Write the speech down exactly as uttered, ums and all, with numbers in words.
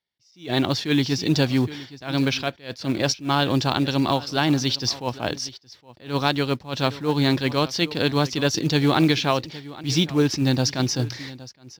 Ein ausführliches Interview. Darin beschreibt er zum ersten Mal unter anderem auch seine Sicht des Vorfalls. Eldoradio-Reporter Florian Gregorczyk, du hast dir das Interview angeschaut. Wie sieht Wilson denn das Ganze?